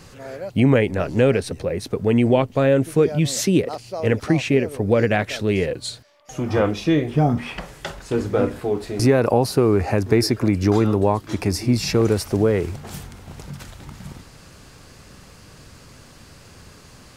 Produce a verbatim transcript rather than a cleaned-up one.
You might not notice a place, but when you walk by on foot, you see it and appreciate it for what it actually is. Says about fourteen. Ziad also has basically joined the walk because he's showed us the way.